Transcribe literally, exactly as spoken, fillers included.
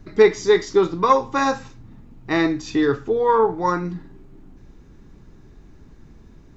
Pick six goes to Bofeth. And tier four, one,